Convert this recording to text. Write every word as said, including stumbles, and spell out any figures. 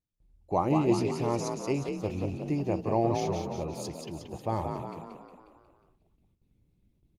Quai es il cas eir per l'intera brancha del sectur da fabrica.